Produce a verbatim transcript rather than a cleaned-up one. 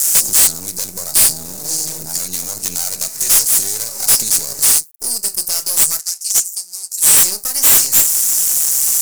discussão e deliberação na reunião ordinária da terça-feira, às quinze horas. O deputado Osmar Caquete informou que o seu parecer